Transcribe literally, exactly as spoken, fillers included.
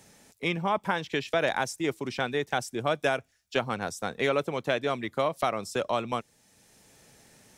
اینها پنج کشور اصلی فروشنده تسلیحات در جهان هستند: ایالات متحده آمریکا، فرانسه، آلمان.